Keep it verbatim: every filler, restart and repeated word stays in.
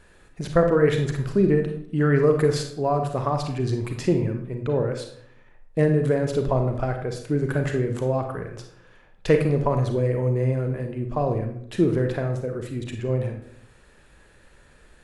His preparations completed, Eurylochus lodged the hostages in Cutinium, in Doris, and advanced upon Naupactus through the country of Philocrians, taking upon his way Oeneon and Eupalium, two of their towns that refused to join him.